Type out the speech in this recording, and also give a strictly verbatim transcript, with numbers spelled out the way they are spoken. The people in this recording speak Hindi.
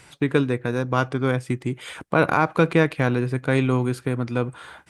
टिपिकल देखा जाए बातें तो ऐसी थी। पर आपका क्या ख्याल है, जैसे कई लोग इसके मतलब